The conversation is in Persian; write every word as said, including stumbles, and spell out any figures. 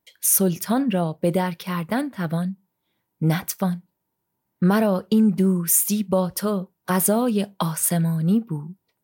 سلطان را به در کردن توان نتوان. مرا این دوستی با تو قضای آسمانی بود.